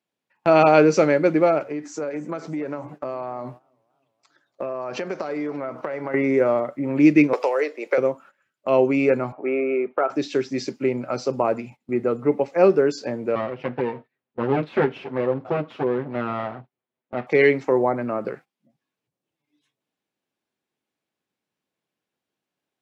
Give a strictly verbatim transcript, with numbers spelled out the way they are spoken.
Ah, do'n sa member 'di ba, it's, uh, it must be ano, um, ah, siyempre tayo yung, ah, primary, ah, yung leading authority pero, ah, we ano, we practice church discipline as a body with a group of elders and, ah, siyempre the whole church merong culture na, ah, caring for one another.